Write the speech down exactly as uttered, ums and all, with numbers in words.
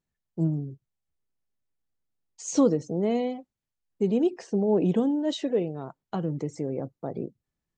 うん。そうですね。で、リミックスもいろんな種類があるんですよ、やっぱり。